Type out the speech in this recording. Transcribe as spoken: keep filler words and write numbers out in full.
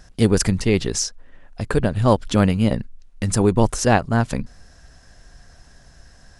It was contagious. I could not help joining in, and so we both sat laughing.